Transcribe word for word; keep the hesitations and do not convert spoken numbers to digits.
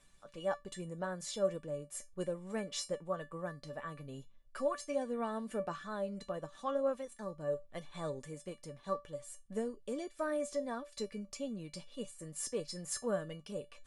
oddly up between the man's shoulder blades, with a wrench that won a grunt of agony, caught the other arm from behind by the hollow of its elbow and held his victim helpless, though ill-advised enough to continue to hiss and spit and squirm and kick.